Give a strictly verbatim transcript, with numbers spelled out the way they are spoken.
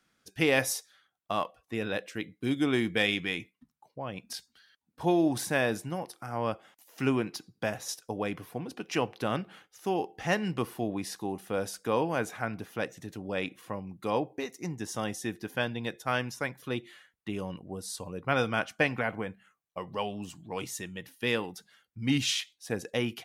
P S Up the electric boogaloo, baby. Quite. Paul says, not our fluent best away performance, but job done. Thought pen before we scored first goal as hand deflected it away from goal. Bit indecisive defending at times. Thankfully, Dion was solid. Man of the match, Ben Gladwin, a Rolls Royce in midfield. Mish says A K